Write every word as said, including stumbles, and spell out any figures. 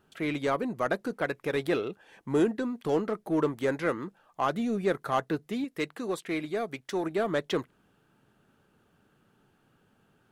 ஆஸ்திரேலியாவின் வடக்கு கடற்கரையில் மீண்டும் தோன்றக்கூடும் என்றும் அதியுயர் காட்டுத்தீ தெற்கு ஆஸ்திரேலியா, விக்டோரியா மற்றும்